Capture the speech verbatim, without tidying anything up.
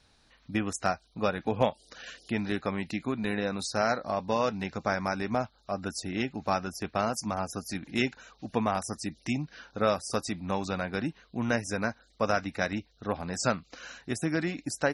व्यवस्था गरेको हो। केन्द्रीय कमिटिको निर्णय अनुसार अब नेकपा एमालेमा अध्यक्ष एक, उपाध्यक्ष पाँच, महासचिव एक, उपमहासचिव तीन र सचिव नौ जना गरी उन्नाइस जना पदाधिकारी रहनेछन्। यसै गरी स्थायी